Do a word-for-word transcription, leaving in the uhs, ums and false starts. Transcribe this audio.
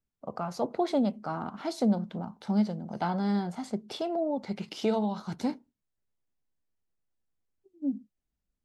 그러니까 서폿이니까 할 수 있는 것도 막 정해져 있는 거야. 나는 사실 티모 되게 귀여워하거든? 음.